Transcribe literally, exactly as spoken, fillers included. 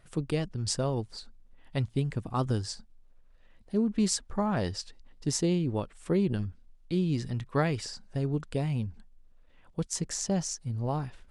forget themselves and think of others. They would be surprised to see what freedom, ease, and grace they would gain, what success in life